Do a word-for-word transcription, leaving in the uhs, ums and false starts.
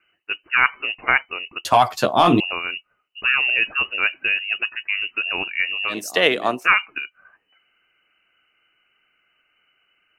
talk to Omnia and stay on.